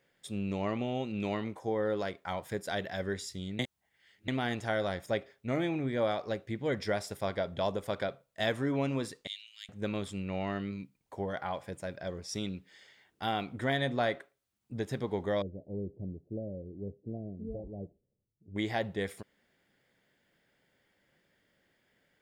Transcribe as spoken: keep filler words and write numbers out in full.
normal normcore like outfits I'd ever seen in my entire life. Like normally when we go out, like people are dressed the fuck up, dolled the fuck up. Everyone was in like the most normcore outfits I've ever seen. Um, granted, like the typical girls that always come to Flow with Flow, yeah. But like we had different